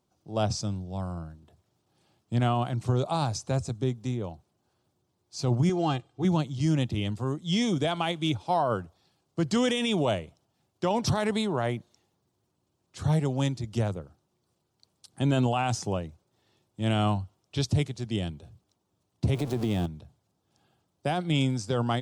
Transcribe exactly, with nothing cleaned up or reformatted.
lesson learned. You know, and for us, that's a big deal. So we want we want unity. And for you, that might be hard, but do it anyway. Don't try to be right. Try to win together. And then lastly, you know, just take it to the end. Take it to the end. That means there might